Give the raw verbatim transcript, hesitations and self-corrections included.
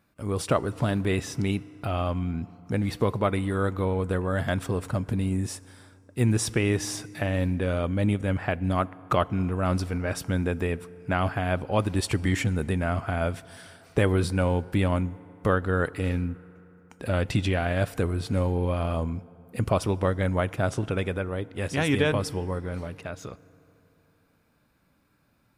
We'll start with plant-based meat. Um, when we spoke about a year ago, there were a handful of companies in the space, and uh, many of them had not gotten the rounds of investment that they now have, or the distribution that they now have. There was no Beyond Burger in uh, T G I F. There was no um, Impossible Burger in White Castle. Did I get that right? Yes, yeah, it's you the did. Impossible Burger in White Castle.